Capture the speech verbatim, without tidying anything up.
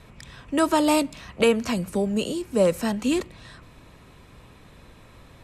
Novaland đem thành phố Mỹ về Phan Thiết.